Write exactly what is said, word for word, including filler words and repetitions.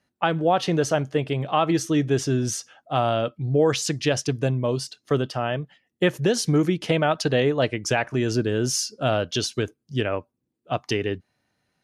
I'm watching this, I'm thinking, obviously this is uh, more suggestive than most for the time. If this movie came out today, like exactly as it is, uh, just with, you know, updated